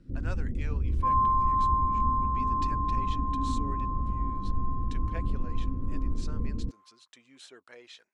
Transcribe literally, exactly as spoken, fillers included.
Another ill effect of the exclusion would be the temptation to sordid views, to peculation, and in some instances to usurpation.